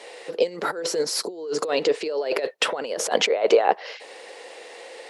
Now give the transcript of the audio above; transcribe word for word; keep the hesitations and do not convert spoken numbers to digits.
in-person school is going to feel like a twentieth century idea.